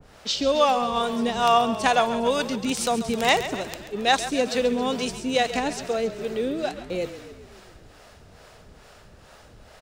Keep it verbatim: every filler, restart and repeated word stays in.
Chaud en, en talons hauts de dix centimètres. Et merci à tout le monde ici à quinze pour être venu. Et